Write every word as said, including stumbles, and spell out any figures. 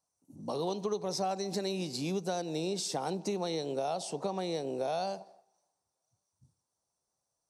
భగవంతుడు ప్రసాదించిన ఈ జీవితాన్ని శాంతిమయంగా సుఖమయంగా